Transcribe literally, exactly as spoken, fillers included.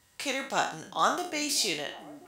button on the base unit